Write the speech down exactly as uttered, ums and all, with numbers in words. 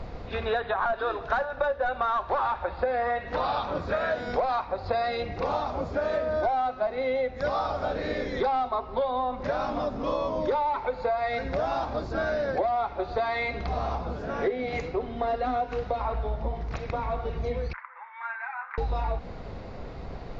يجعل القلب دما وحسين وحسين وحسين وحسين يا غريب يا غريب يا مظلوم يا مظلوم يا حسين يا حسين وحسين إيه ثم لاذ بعضهم في بعضهم ثم لاذ بعض